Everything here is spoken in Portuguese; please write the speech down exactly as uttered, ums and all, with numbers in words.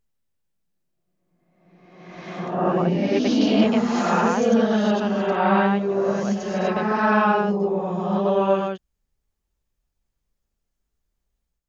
Olha, aqui é fácil arranjar um trabalho a supermercado, uma loja.